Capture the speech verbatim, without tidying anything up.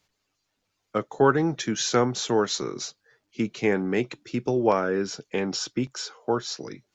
According to some sources, he can make people wise and speaks hoarsely.